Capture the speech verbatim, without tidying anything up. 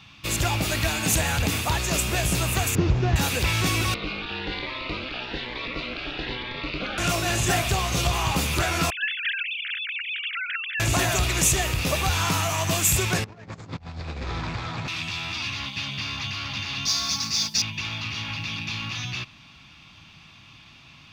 Stop with the gun in his hand. I just missed the first band. Criminal mistakes on the law. Criminal. I don't give a shit about all those stupid.